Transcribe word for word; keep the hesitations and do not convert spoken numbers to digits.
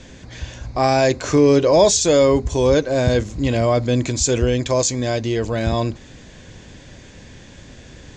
I could also put, uh, you know, I've been considering tossing the idea around